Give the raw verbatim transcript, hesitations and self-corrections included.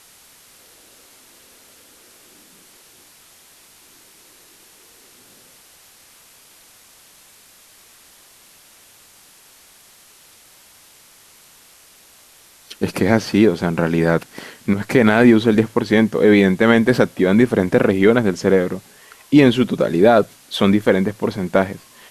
Es que es así, o sea, en realidad no es que nadie use el diez por ciento, evidentemente se activan diferentes regiones del cerebro y en su totalidad son diferentes porcentajes.